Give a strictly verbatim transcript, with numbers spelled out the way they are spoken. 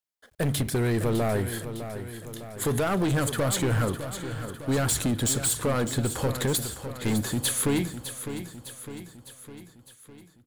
and keep the rave alive. For that, we have to ask your help. We ask you to subscribe to the podcast. Hint, it's free.